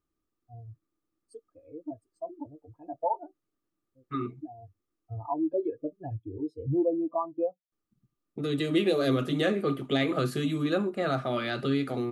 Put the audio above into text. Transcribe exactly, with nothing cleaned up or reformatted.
à, sức khỏe và sức sống của nó cũng khá là tốt đó. Ừ. Là, à, ông có dự tính là kiểu sẽ nuôi bao nhiêu con chưa? Tôi chưa biết đâu em, mà tôi nhớ cái con chuột lang hồi xưa vui lắm. Cái là hồi tôi còn